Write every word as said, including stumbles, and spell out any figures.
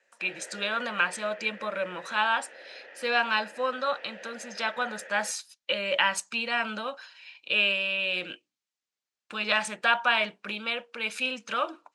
que estuvieron demasiado tiempo remojadas se van al fondo, entonces ya cuando estás eh, aspirando, eh, pues ya se tapa el primer prefiltro